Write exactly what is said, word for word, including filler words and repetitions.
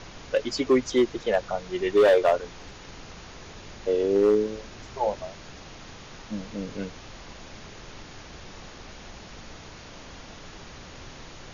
一期一会的な感じで出会いがあるんです。へえ、そうなん。うんうんうん。